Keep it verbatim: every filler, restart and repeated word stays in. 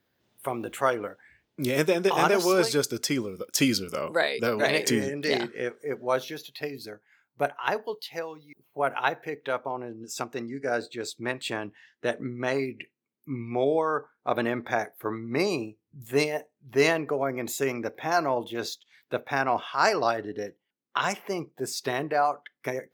from the trailer. Yeah, and, and, Honestly, and that was just a teaser, teaser though. Right, that was right. Teaser. Indeed, yeah. it, it was just a teaser. But I will tell you what I picked up on, and something you guys just mentioned that made more of an impact for me than, than going and seeing the panel, just the panel highlighted it. I think the standout